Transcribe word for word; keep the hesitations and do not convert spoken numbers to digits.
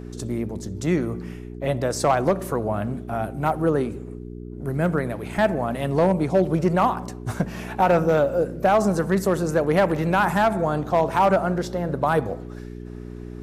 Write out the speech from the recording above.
to be able to do. And uh, so I looked for one, uh, not really remembering that we had one, and lo and behold, we did not. Out of the uh, thousands of resources that we have, we did not have one called How to Understand the Bible.